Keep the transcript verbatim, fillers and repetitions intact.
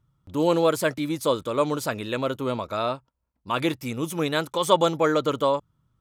दोन वर्सां टीव्ही चलतलो म्हूण सांगिल्लें मरे तुवें म्हाका? मागीर तिनूच म्हयन्यांत कसो बंद पडलो तर तो?